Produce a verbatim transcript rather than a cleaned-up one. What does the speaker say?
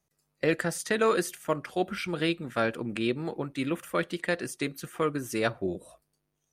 El Castelo ist von tropischem Regenwald umgeben und die Luftfeuchtigkeit ist demzufolge sehr hoch.